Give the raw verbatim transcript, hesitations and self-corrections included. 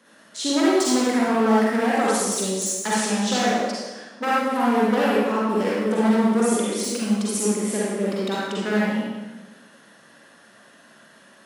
She wanted to make her own like her other sisters, Esther and Charlotte, while finding very popular with the many visitors who came to see the celebrated Doctor Burney.